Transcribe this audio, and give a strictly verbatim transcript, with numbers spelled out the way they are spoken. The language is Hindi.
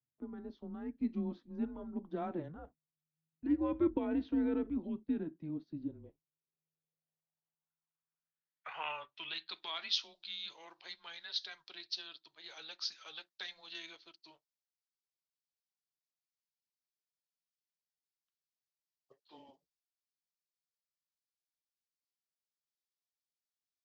तो मैंने सुना है कि जो सीजन में हम लोग जा रहे हैं ना, लाइक वहाँ पे बारिश वगैरह भी होती रहती है उस सीजन में। हाँ तो लाइक बारिश होगी और भाई माइनस टेम्परेचर, तो भाई अलग से अलग टाइम हो जाएगा फिर तो। तो